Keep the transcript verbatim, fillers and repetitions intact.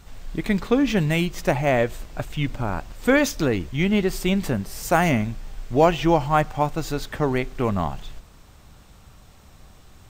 Your conclusion needs to have a few parts. Firstly, you need a sentence saying, was your hypothesis correct or not?